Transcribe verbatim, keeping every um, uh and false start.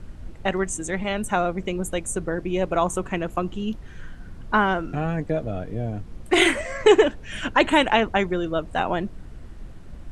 Edward Scissorhands, how everything was like suburbia, but also kind of funky. Um, I get that, yeah. I kind I, I really loved that one.